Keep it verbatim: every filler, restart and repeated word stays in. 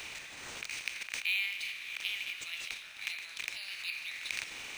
and Anakin's lightsaber. I am a completely big nerd.